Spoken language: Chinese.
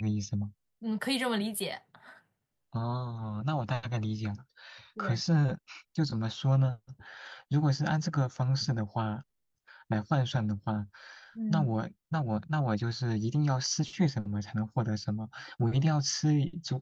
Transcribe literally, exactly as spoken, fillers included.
这个意思吗？嗯，可以这么理解。哦，那我大概理解了。可对，是，就怎么说呢？如果是按这个方式的话，来换算的话，那嗯，我那我那我就是一定要失去什么才能获得什么，我一定要吃足